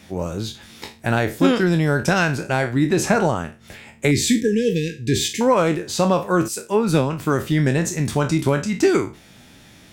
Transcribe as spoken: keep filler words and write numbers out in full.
was. And I flipped through the New York Times and I read this headline. A supernova destroyed some of Earth's ozone for a few minutes in twenty twenty-two.